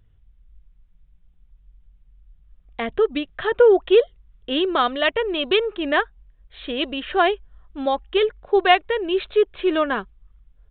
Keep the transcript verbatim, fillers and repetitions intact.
এত বিখ্যাত উকিল এই মামলাটা নেবেন কিনা সে বিষয়ে মক্কেল খুব একটা নিশ্চিত ছিল না।